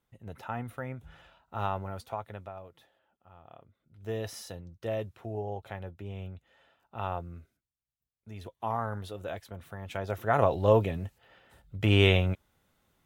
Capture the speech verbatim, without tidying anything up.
in the time frame. Um, when I was talking about uh, this and Deadpool kind of being um, these arms of the X-Men franchise, I forgot about Logan being